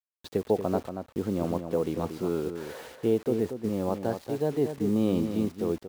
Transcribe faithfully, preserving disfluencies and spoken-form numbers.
していこうかなというふうに思っております。えーとですね、私がですね、人生を一